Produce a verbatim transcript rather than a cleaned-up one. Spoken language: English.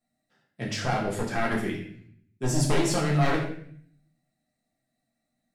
and travel photography. This is based on an article